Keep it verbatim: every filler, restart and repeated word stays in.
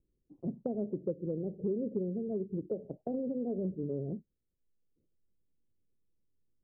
아빠가 직접 그랬나? 괜히 그런 생각이 들 것 같다는 생각은 드네요.